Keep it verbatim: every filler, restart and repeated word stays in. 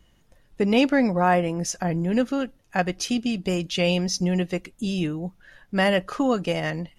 The neighbouring ridings are Nunavut, Abitibi Bay James Nunavik Ewe, Manicouagan